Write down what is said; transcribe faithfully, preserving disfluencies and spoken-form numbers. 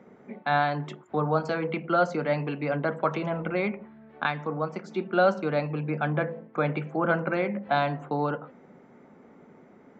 and for one seventy plus your rank will be under fourteen hundred, and for one sixty plus your rank will be under twenty-four hundred, and for